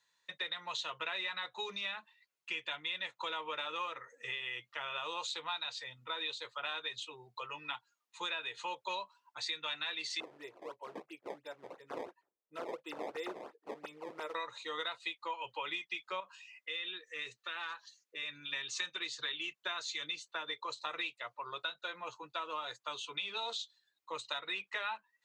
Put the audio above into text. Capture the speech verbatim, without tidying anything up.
Tenemos a Brian Acuña, que también es colaborador eh, cada dos semanas en Radio Sefarad en su columna Fuera de Foco, haciendo análisis de geopolítica internacional. No le pediréis ningún error geográfico o político. Él está en el Centro Israelita Sionista de Costa Rica. Por lo tanto, hemos juntado a Estados Unidos, Costa Rica